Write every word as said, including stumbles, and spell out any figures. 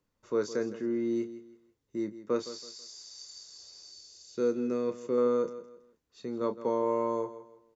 For a century, he personified Singapore